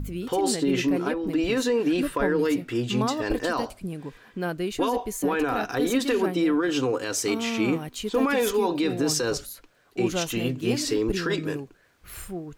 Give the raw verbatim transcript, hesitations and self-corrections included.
Pole station, I will be using the Firelight P G ten L. Well, why not? I used it with the original S H G, so might as well give this S H G the same treatment.